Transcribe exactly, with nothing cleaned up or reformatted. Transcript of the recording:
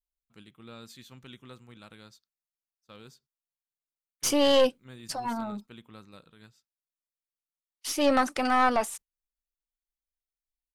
películas, sí son películas muy largas, ¿sabes? Creo que Sí, me disgustan las son, películas largas. sí, más que nada las